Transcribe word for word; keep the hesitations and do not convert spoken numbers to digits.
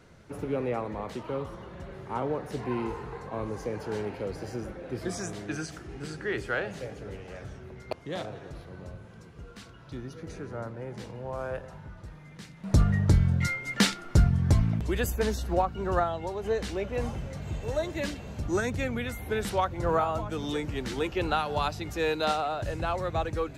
To be on the Amalfi Coast. I want to be on the Santorini coast. This is this, this is, is is this this is Greece, right? Santorini, yes. Yeah. Dude, these pictures are amazing. What? We just finished walking around. What was it? Lincoln? Lincoln. Lincoln. We just finished walking around the Lincoln, Lincoln, not Washington, uh, and now we're about to go